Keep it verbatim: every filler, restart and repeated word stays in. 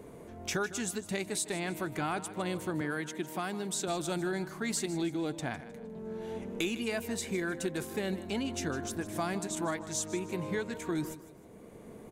Churches that take a stand for God's plan for marriage could find themselves under increasing legal attack. A D F is here to defend any church that finds it's right to speak and hear the truth